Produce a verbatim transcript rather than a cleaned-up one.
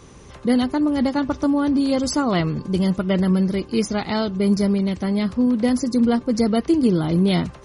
dan akan mengadakan pertemuan di Yerusalem dengan Perdana Menteri Israel Benjamin Netanyahu dan sejumlah pejabat tinggi lainnya.